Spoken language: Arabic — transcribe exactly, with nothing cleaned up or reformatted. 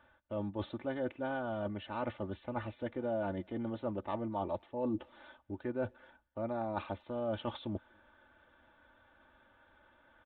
قام بصت لها قالت لها مش عارفة، بس أنا حاساه كده يعني كأن مثلا بتعامل مع الأطفال وكده، فأنا حاساه شخص